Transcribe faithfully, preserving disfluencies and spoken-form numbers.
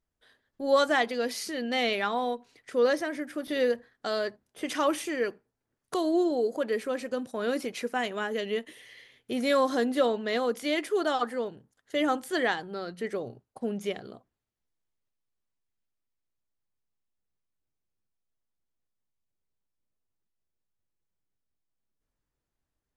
窝在这个室内，然后除了像是出去呃去超市购物，或者说是跟朋友一起吃饭以外，感觉已经有很久没有接触到这种非常自然的这种空间了。